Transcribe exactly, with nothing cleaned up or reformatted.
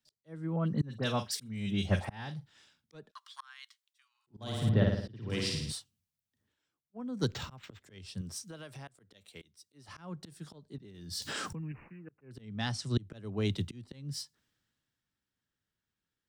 everyone in the DevOps community have had, but applied to life and death situations. One of the top frustrations that I've had for decades is how difficult it is when we see that there's a massively better way to do things